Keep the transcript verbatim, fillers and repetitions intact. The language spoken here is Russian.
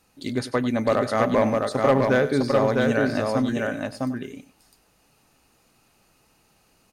И господина Барака Обаму сопровождают из зала Генеральной Ассамблеи.